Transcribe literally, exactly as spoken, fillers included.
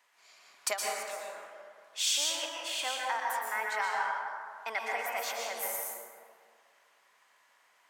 Devil's Toll. She showed up to my job in a place that she has